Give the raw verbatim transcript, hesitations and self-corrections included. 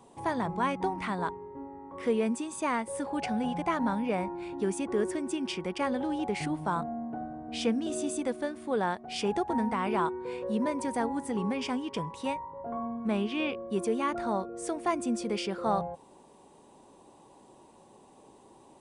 犯懒不爱动弹了。可袁今夏似乎成了一个大忙人，有些得寸进尺地占了陆毅的书房，神秘兮兮地吩咐了谁都不能打扰，一闷就在屋子里闷上一整天。每日也就丫头送饭进去的时候，